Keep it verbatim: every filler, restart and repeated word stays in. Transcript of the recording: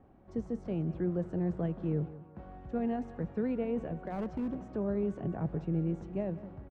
to sustain through listeners like you. Join us for three days of gratitude, stories, and opportunities to give.